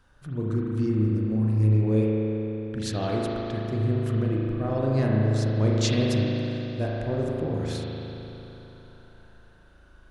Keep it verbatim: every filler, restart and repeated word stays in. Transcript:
from a good view in the morning anyway, besides protecting him from any prowling animals that might chance in that part of the forest.